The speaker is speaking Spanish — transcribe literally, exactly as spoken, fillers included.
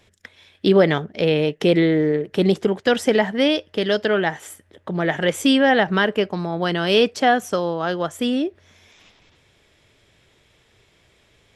Y bueno, eh, que el, que el instructor se las dé, que el otro las, como las reciba, las marque como, bueno, hechas o algo así.